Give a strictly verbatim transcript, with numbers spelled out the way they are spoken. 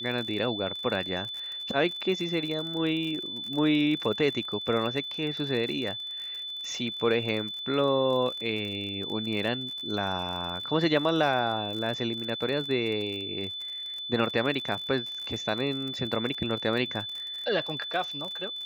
ganas de ir a jugar por allá. ¿Sabe que sí sería muy, muy hipotético, pero no sé qué sucedería? Si, por ejemplo, eh, unieran la, ¿cómo se llaman la, las eliminatorias de, de Norteamérica? Pues que están en Centroamérica y Norteamérica. La CONCACAF, ¿no? Creo.